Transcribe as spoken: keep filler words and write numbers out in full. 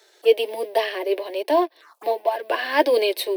यदि मुद्दा हारे भने त म बर्बाद हुनेछु।